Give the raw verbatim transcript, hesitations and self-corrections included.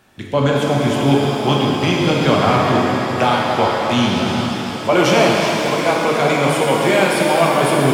E o Palmeiras conquistou outro bicampeonato da Copinha. Valeu, gente. Obrigado pelo carinho da sua audiência. Uma hora mais um.